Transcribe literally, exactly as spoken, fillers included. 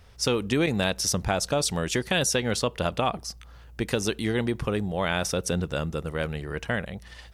So doing that to some past customers, you're kind of setting yourself up to have dogs, because you're going to be putting more assets into them than the revenue you're returning.